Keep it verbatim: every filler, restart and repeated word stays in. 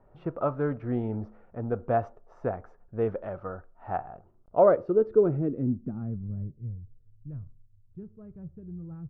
of their dreams and the best sex they've ever had. All right, so let's go ahead and dive right in. Now, just like I said in the last